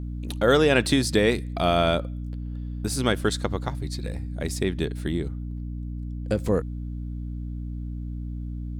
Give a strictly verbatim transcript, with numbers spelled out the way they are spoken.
Early on a Tuesday, uh, this is my first cup of coffee today. I saved it for you. Uh, for